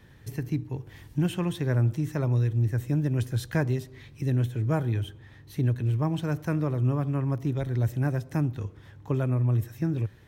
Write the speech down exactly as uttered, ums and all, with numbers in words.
De este tipo no solo se garantiza la modernización de nuestras calles y de nuestros barrios, sino que nos vamos adaptando a las nuevas normativas relacionadas tanto con la normalización de los